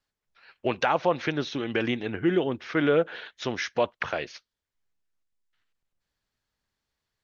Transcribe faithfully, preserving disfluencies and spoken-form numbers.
Und davon findest du in Berlin in Hülle und Fülle zum Spottpreis.